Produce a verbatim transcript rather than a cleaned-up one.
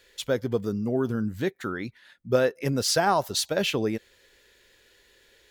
perspective of the Northern victory, but in the South especially,